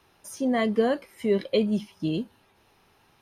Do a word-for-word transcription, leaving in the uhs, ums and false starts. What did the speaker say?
Synagogues furent édifiées.